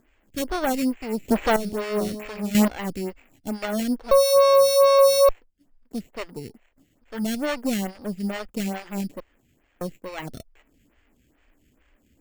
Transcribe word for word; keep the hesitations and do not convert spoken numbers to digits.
People writing things before the Royal Abbey and no one festivities, so never again was the North Gallant haunted the rabbit.